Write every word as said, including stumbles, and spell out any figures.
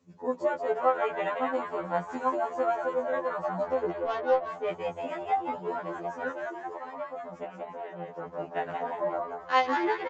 Muchos errores de la información no se va a centrar en los motos de usuario setecientos millones. Eso es el funcionamiento del metropolitano.